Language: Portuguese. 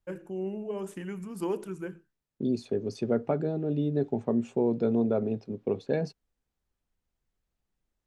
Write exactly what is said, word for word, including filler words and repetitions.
com o auxílio dos outros, né? Isso, aí você vai pagando ali, né, conforme for dando andamento no processo,